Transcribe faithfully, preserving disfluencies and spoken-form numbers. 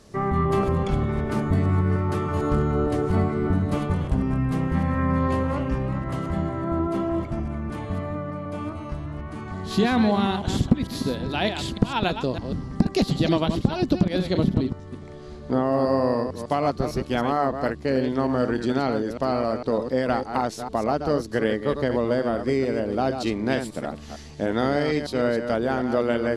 Siamo a Spritz, la ex Palato. Perché si chiamava Spalato? Perché adesso si chiama Spritz? No, Spalato si chiamava perché il nome originale di Spalato era Aspalatos greco, che voleva dire la ginestra. E noi, cioè tagliando le lettere